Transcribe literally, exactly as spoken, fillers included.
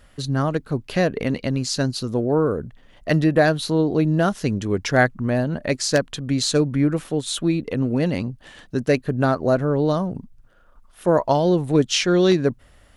was not a coquette in any sense of the word, and did absolutely nothing to attract men except to be so beautiful, sweet, and winning that they could not let her alone. For all of which surely the